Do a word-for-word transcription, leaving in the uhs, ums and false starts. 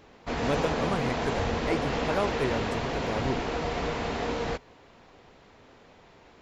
ꯃꯇꯝ ꯑꯃꯍꯦꯛꯇꯗ ꯑꯩꯒꯤ ꯍꯔꯥꯎ ꯇꯌꯥꯝꯖꯕ ꯀꯀꯥꯕꯨ